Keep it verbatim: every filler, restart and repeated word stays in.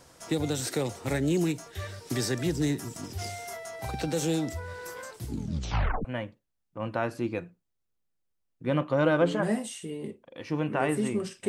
я бы даже сказал, ранимый, безобидный, какой-то даже... ناي لو انت عايز تيجي كده جينا القاهرة يا باشا ماشي شوف انت عايز مفيش ايه مشكلة